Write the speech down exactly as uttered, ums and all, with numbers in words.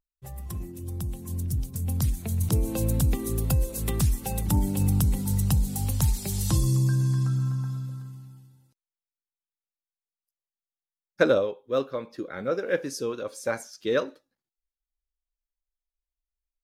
Hello, welcome to another episode of SaaS Scaled.